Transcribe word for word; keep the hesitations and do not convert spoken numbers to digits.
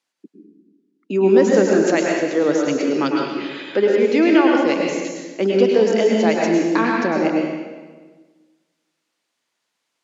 You will miss those insights if you're listening to the monkey. But if you're doing all the things, and you get those insights and you act on it,